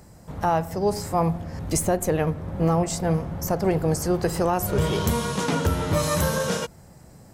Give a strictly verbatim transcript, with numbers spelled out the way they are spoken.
а философом, писателем, научным сотрудником Института философии.